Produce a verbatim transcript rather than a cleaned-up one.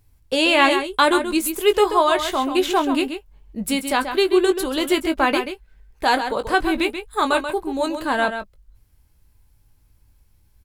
AI আরও বিস্তৃত হওয়ার সঙ্গে সঙ্গে যে চাকরিগুলো চলে যেতে পারে তার কথা ভেবে আমার খুব মন খারাপ।